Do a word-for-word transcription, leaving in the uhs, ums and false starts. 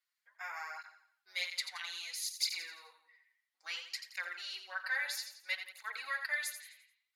uh, mid-twenties to late thirty workers, mid-forty workers,